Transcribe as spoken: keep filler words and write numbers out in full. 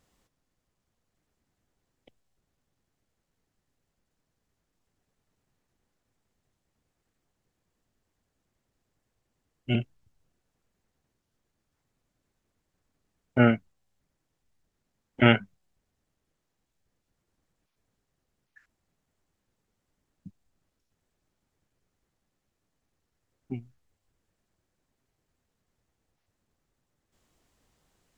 مم. مم. مم. مم.